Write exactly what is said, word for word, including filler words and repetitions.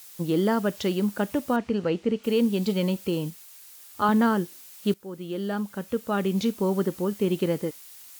எல்லாவற்றையும் கட்டுப்பாட்டில் வைத்திருக்கிறேன் என்று நினைத்தேன். ஆனால் இப்போது எல்லாம் கட்டுப்பாடின்றி போவது போல் தெரிகிறது.